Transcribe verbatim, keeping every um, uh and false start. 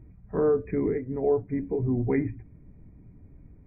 her to ignore people who waste